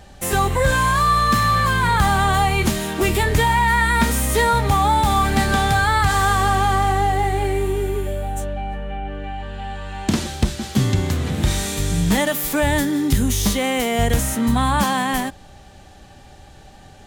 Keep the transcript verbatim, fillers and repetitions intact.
So bright, we can dance till morning light. Met a friend who shared a smile.